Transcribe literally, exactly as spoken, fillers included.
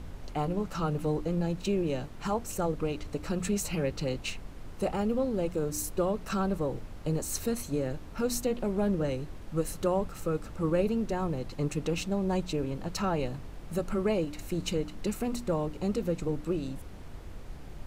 Annual Carnival in Nigeria helps celebrate the country's heritage. The annual Lagos Dog Carnival, in its fifth year, hosted a runway with dog folk parading down it in traditional Nigerian attire. The parade featured different dog individual breeds